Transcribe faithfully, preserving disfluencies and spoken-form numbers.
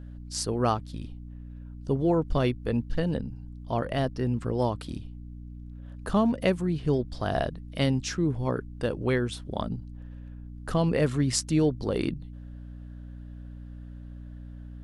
Soraki. The warpipe and pennon are at Inverlochie. Come every hill-plaid and true heart that wears one. Come every steel blade